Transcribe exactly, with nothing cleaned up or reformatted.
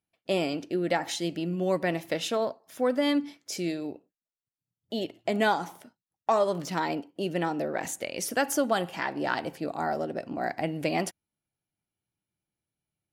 and it would actually be more beneficial for them to eat enough all of the time, even on their rest days. So that's the one caveat if you are a little bit more advanced.